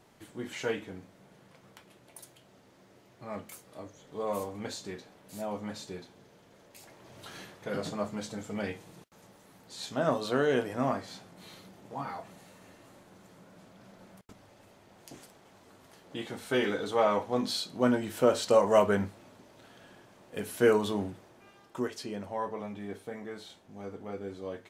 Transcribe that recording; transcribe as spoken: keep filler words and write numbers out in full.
We've shaken. Oh, I've, oh, I've misted. Now I've misted. Okay, that's enough misting for me. Smells really nice. Wow. You can feel it as well. Once, when you first start rubbing, it feels all gritty and horrible under your fingers, where the, where there's like